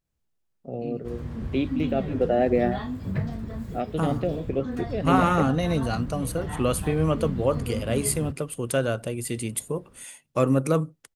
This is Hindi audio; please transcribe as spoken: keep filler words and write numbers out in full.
और डीपली काफी बताया गया है। आप तो जानते हाँ होंगे फिलोसफी को या नहीं हाँ जानते? हाँ, नहीं नहीं जानता हूँ सर। फिलोसफी में मतलब बहुत गहराई से मतलब सोचा जाता है किसी चीज को। और मतलब